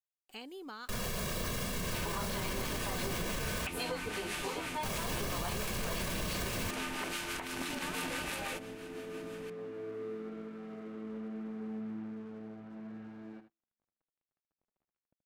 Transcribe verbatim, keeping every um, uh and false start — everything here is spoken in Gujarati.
એનીમાં